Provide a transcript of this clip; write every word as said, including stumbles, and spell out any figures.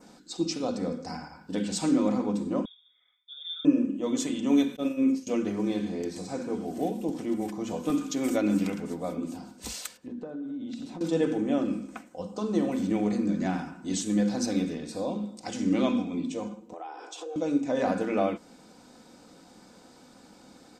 성취가 되었다. 이렇게 설명을 하거든요. 여기서 인용했던 구절 내용에 대해서 살펴보고 또 그리고 그것이 어떤 특징을 갖는지를 보려고 합니다. 일단 이 이십삼 절에 보면 어떤 내용을 인용을 했느냐, 예수님의 탄생에 대해서 아주 유명한 부분이죠. 보라, 처녀가 잉태하여 아들을 낳을